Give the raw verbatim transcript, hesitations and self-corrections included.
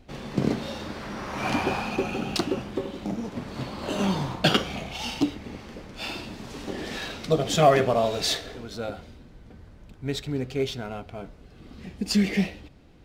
Look, I'm sorry about all this. It was a miscommunication on our part. It's okay.